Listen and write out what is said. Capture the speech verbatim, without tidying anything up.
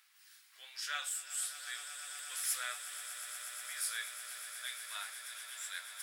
como já sucedeu no passado, por exemplo, em partes do século.